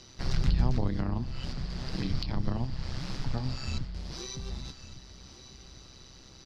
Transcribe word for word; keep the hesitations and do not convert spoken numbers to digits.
Cowboy girl. I mean, cowgirl. Girl.